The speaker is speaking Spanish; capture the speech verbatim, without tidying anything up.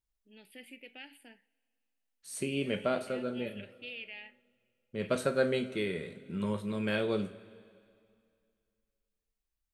No sé si te pasa, Sí, me como que pasa ando también. flojera. Me pasa también que no, no me hago el